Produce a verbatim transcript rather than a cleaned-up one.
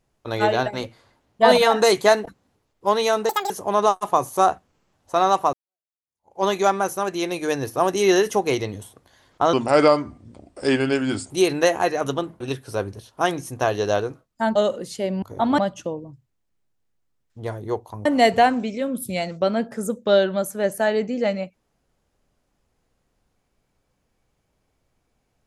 Bana geliyor. Aynen. Hani onun Ya ben, yanındayken onun yanındayken ona laf atsa sana laf at. Ona güvenmezsin ama diğerine güvenirsin. Ama diğeriyle de çok eğleniyorsun. Anladın mı? Her an eğlenebilirsin. Diğerinde her adımın bilir kızabilir. Hangisini tercih ederdin? kanka şey Okay. ama maç olan. Ya yok kanka. Neden biliyor musun? Yani bana kızıp bağırması vesaire değil hani